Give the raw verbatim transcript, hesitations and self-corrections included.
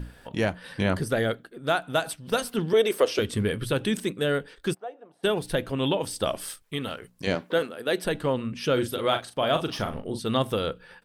Yeah, yeah. Because they are that that's that's the really frustrating bit, because I do think they're because they themselves take on a lot of stuff, you know. Yeah. Don't they? They take on shows that are axed by other channels and other